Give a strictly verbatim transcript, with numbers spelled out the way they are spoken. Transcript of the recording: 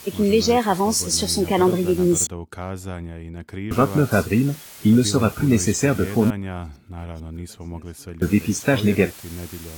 et qu'une légère avance sur son calendrier d'initiation. vingt-neuf avril, il ne sera plus nécessaire de fournir le dépistage négatif.